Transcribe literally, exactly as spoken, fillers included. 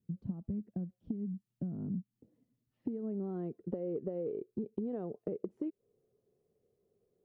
topic of kids um, feeling like they, they, you know, it, it seems